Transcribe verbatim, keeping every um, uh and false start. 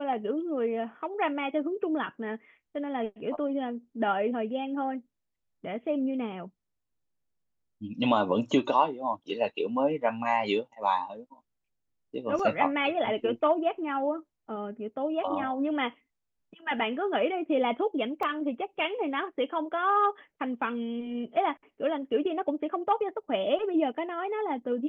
tôi là kiểu người hóng drama theo hướng trung lập nè, cho nên là kiểu tôi đợi thời gian thôi để xem như nào. Nhưng mà vẫn chưa có gì đúng không? Chỉ là kiểu mới drama giữa hai bà thôi đúng không? Chứ còn đúng rồi, drama với lại là kiểu tố giác nhau á. Ờ, kiểu tố giác ờ. nhau. Nhưng mà nhưng mà bạn cứ nghĩ đi, thì là thuốc giảm cân thì chắc chắn thì nó sẽ không có thành phần, ý là kiểu là kiểu gì nó cũng sẽ không tốt cho sức khỏe. Bây giờ có nói nó là từ